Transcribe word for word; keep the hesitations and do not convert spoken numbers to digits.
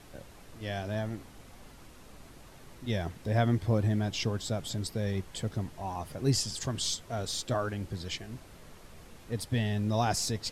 Yeah, they haven't. Yeah, they haven't put him at shortstop since they took him off. At least it's from a starting position. It's been the last six